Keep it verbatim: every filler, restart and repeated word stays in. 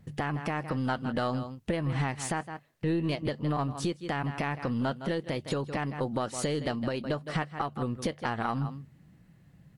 តាមការកំណត់ម្ដងព្រះមហាក្សត្រឬអ្នកដឹកនាំជាតិតាមការកំណត់ត្រូវតែចូលកាន់ឧបបទសេលដើម្បីដុសខាត់អប់រំចិត្តអារម្មណ៍